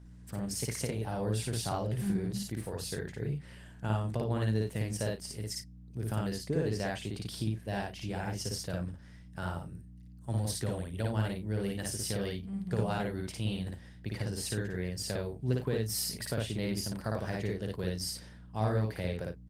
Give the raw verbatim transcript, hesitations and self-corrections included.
from six to eight hours for solid foods before surgery. Um, but one of the things that it's we found is good is actually to keep that G I system um, almost going. You don't want to really necessarily go out of routine because of surgery. And so liquids, especially maybe some carbohydrate liquids, are okay, but